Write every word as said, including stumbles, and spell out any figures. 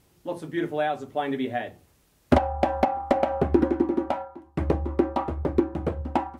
Lots of beautiful hours of playing to be had.